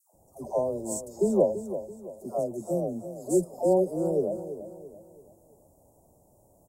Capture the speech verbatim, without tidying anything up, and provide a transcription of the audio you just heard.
Because too low, because again, this whole area